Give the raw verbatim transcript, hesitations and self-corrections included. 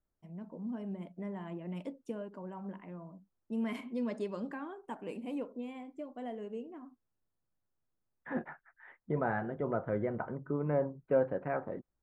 nó cũng hơi mệt nên là dạo này ít chơi cầu lông lại rồi. Nhưng mà nhưng mà chị vẫn có tập luyện thể dục nha, chứ không phải là lười biếng đâu. Nhưng mà nói chung là thời gian rảnh cứ nên chơi thể thao thể